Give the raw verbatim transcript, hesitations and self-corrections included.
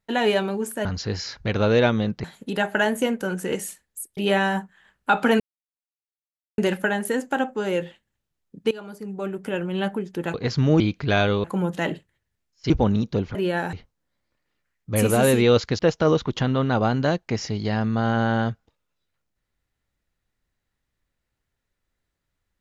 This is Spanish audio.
la vida me gustaría Entonces, verdaderamente. ir a Francia, entonces sería aprender francés para poder, digamos, involucrarme en la cultura Es muy claro, como tal. sí, bonito el Sería, francés. sí, sí, Verdad de sí. Dios, que he estado escuchando una banda que se llama